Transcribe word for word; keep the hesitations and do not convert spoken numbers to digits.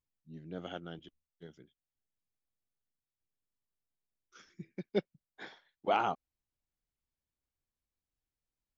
You've never had Nigerian fish. Wow.